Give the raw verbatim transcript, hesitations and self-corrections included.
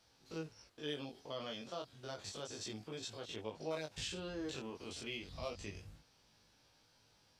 e am intrat, dacă situația se impune, se face evacuarea și să se iei alte